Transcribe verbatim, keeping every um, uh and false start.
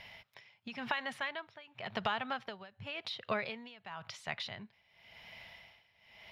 You can find the sign-up link at the bottom of the webpage or in the About section.